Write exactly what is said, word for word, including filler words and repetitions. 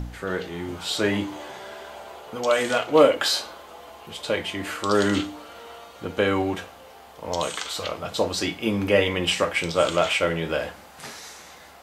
through it, you will see the way that works. Just takes you through the build like so. That's obviously in-game instructions that that's showing you there.